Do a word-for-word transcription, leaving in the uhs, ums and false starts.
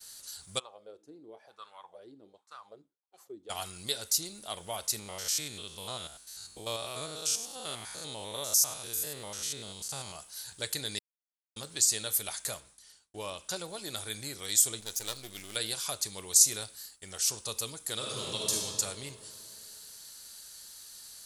بلغ مئتين وواحد وأربعين متهما أفرج عن مئتين وأربعة وعشرين إضرارا وشرع محكمة وراء صاحب اثنين وعشرين متهما لكنني مد باستئناف الأحكام. وقال والي نهر النيل رئيس لجنة الأمن بالولاية حاتم الوسيلة إن الشرطة تمكنت من ضبط المتهمين